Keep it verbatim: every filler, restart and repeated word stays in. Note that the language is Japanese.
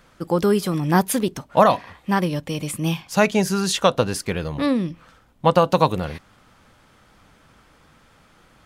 ごど以上の夏日となる予定ですね。最近涼しかったですけれども、うん、また暖かくなる。